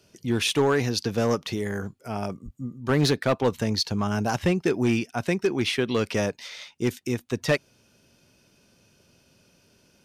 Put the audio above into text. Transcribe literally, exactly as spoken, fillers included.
your story has developed here uh, brings a couple of things to mind. I think that we, I think that we should look at if if the tech